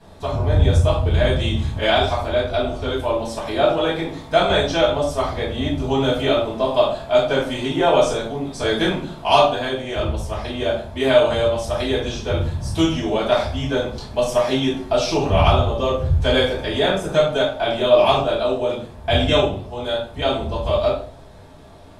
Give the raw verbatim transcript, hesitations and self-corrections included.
طهرمان يستقبل هذه الحفلات المختلفة والمسرحيات، ولكن تم إنشاء مسرح جديد هنا في المنطقة الترفيهية، وسيكون سيتم عرض هذه المسرحية بها، وهي مسرحية ديجيتال ستوديو، وتحديدا مسرحية الشهرة، على مدار ثلاثة أيام. ستبدأ العرض الأول اليوم هنا في المنطقة